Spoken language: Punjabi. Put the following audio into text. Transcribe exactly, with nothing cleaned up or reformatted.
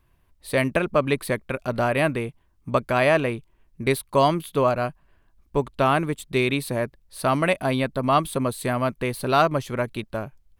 ਸੈਂਟਰਲ ਪਬਲਿਕ ਸੈਕਟਰ ਅਦਾਰਿਆਂ ਦੇ ਬਕਾਇਆ ਲਈ ਡਿਸਕੌਮਸ ਦੁਆਰਾ ਭੁਗਤਾਨ ਵਿੱਚ ਦੇਰੀ ਸਹਿਤ ਸਾਹਮਣੇ ਆਈਆਂ ਤਮਾਮ ਸਮੱਸਿਆਵਾਂ ਤੇ ਸਲਾਹ ਮਸ਼ਵਰਾ ਕੀਤਾ।